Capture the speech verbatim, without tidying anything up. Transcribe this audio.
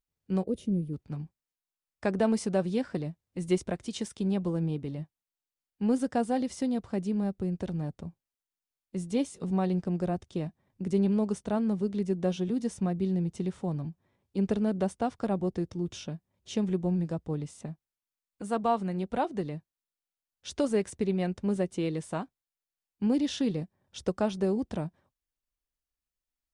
но очень уютном. Когда мы сюда въехали, здесь практически не было мебели. Мы заказали все необходимое по интернету. Здесь, в маленьком городке, где немного странно выглядят даже люди с мобильным телефоном, интернет-доставка работает лучше, чем в любом мегаполисе. Забавно, не правда ли? Что за эксперимент мы затеяли, са? Мы решили, что каждое утро